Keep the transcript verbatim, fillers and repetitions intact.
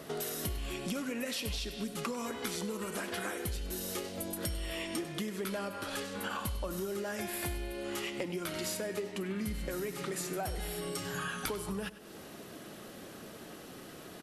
Your relationship with God is not all that right. You've given up on your life and you have decided to live a reckless life. Because now